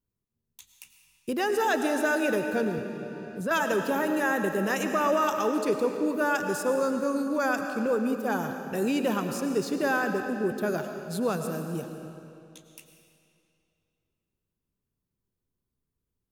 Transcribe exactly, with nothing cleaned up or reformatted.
Idan za a je Zaria daga Kano, za a ɗauki hanya daga Na'ibawa a wuce ta Kuga da sauran garuruwa kilomita ɗari da hamsin da shida da ɗigo tara zuwa Zaria.